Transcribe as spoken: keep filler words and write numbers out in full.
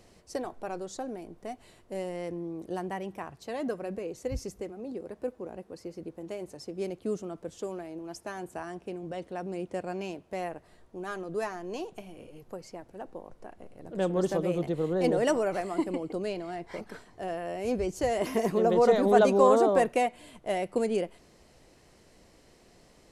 Se no, paradossalmente, ehm, l'andare in carcere dovrebbe essere il sistema migliore per curare qualsiasi dipendenza. Se viene chiusa una persona in una stanza, anche in un bel club mediterraneo, per un anno, due anni, e poi si apre la porta e la persona sta bene. Tutti i problemi. E noi lavoreremo anche molto meno, ecco. ecco. Eh, invece è un invece lavoro più un faticoso lavoro... perché, eh, come dire,